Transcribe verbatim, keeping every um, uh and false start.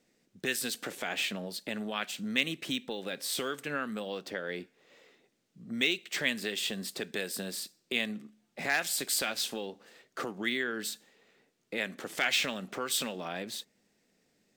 business professionals and watched many people that served in our military make transitions to business and have successful careers and professional and personal lives.